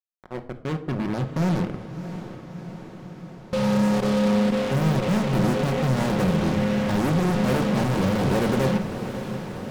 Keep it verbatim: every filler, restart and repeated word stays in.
I'm supposed to be my family.